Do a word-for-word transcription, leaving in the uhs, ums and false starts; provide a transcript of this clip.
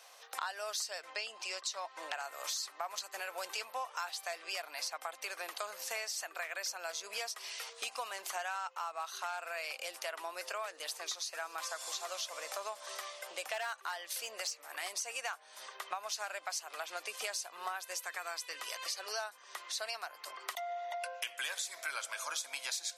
a los veintiocho grados. Vamos a tener buen tiempo hasta el viernes. A partir de entonces regresan las lluvias y comenzará a bajar el termómetro. El descenso será más acusado, sobre todo de cara al fin de semana. Enseguida vamos a repasar las noticias más destacadas del día. Te saluda Sonia Maroto. Emplear siempre las mejores semillas es